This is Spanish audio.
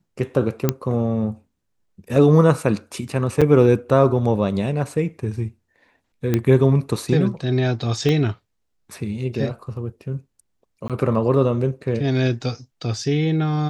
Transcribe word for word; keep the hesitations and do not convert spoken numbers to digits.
Que esta cuestión como... Era como una salchicha, no sé, pero estaba como bañada en aceite, sí. Eh, que era como un Sí, pues, tocino. tenía tocino. Sí, qué Sí, asco esa cuestión. Ay, pero me acuerdo también que... tiene to- tocino,